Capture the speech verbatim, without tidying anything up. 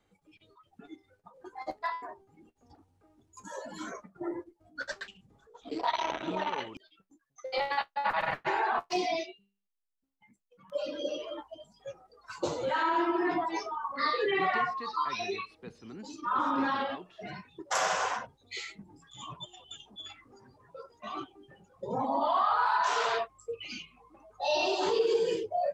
tested aggregate specimens is taken out.